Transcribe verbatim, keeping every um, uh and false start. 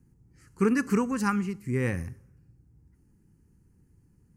그런데 그러고 잠시 뒤에